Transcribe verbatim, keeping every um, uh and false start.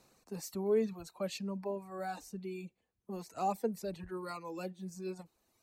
The stories with questionable veracity most often centered around alleged